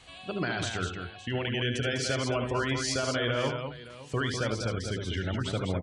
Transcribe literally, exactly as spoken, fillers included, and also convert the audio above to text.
The Master. If you want to get in today, seven one three, seven eight zero, three seven seven six is your number. seven one